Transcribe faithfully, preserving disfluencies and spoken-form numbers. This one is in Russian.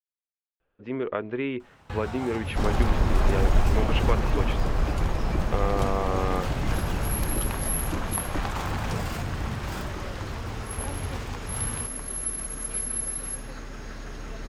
Владимир Андрей Владимирович Мадюмский, я могу ошибаться точно. А...